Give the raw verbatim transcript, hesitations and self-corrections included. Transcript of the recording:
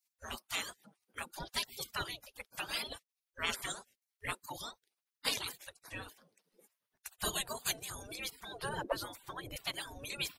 le temps, le contexte historique et culturel, le genre, le courant et la structure. Victor Hugo est né en mille huit cent deux à Besançon et décédé en mille huit